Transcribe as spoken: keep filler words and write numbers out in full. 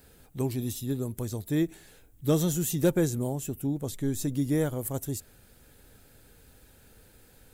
Donc j'ai décidé de me présenter dans un souci d'apaisement surtout, parce que ces guéguerres fratricides